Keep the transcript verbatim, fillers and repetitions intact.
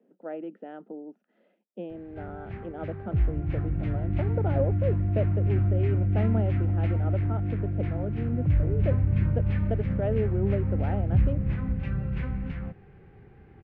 great examples in uh, in other countries that we can learn from. But I also expect that we'll see, in the same way as we have in other parts of the technology industry, that, that, that Australia will lead the way. And I think